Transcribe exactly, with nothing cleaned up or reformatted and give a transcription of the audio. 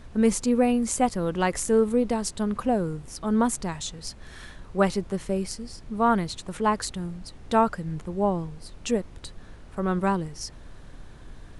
A misty rain settled like silvery dust on clothes, on mustaches, wetted the faces, varnished the flagstones, darkened the walls, dripped from umbrellas.